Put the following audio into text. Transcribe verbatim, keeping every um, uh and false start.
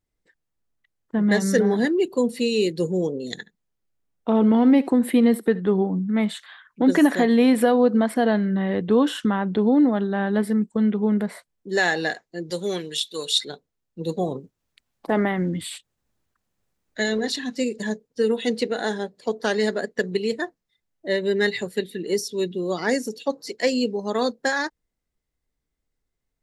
بس تمام. المهم يكون فيه دهون يعني. اه المهم يكون في نسبة دهون، ماشي. ممكن بالظبط. اخليه يزود مثلا دوش مع الدهون، ولا لازم يكون دهون بس؟ لا لا، دهون مش دوش، لا، دهون. تمام، مش. آه ماشي. هتيجي هتروح انت بقى هتحط عليها بقى تتبليها آه بملح وفلفل اسود، وعايزه تحطي اي بهارات بقى